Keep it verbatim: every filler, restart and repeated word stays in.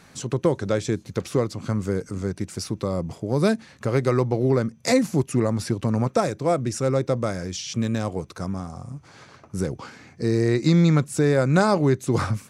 שוטוטו, כדאי שתתאפסו על עצמכם ו- ותתפסו את הבחור הזה. כרגע לא ברור להם איפה צולם הסרטון או מתי. את רואה, בישראל לא הייתה בעיה, יש שני נערות, כמה... זהו. אם יימצא הנער, הוא יצורף